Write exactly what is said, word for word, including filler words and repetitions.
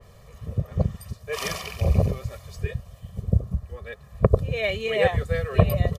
That is the ball too, isn't it? Just there? You want that? Yeah, yeah. Are you happy with that or yeah.